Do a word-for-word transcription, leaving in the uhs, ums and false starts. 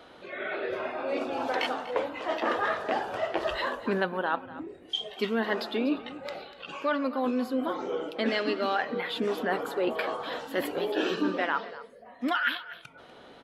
We leveled up, did what I had to do, got him a gold and a silver, and then we got nationals next week, so it's making it even better. Mwah!